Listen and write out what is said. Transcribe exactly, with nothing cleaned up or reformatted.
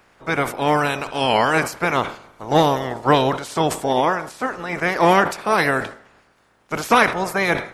A bit of R and R. It's been a long road so far, and certainly they are tired. The disciples, they had